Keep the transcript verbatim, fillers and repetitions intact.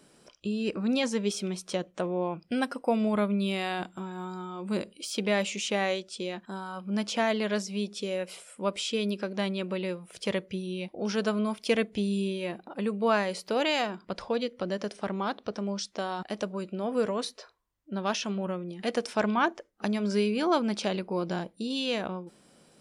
И вне зависимости от того, на каком уровне э, вы себя ощущаете, э, в начале развития, вообще никогда не были в терапии, уже давно в терапии, любая история подходит под этот формат, потому что это будет новый рост на вашем уровне. Этот формат, о нем заявила в начале года, и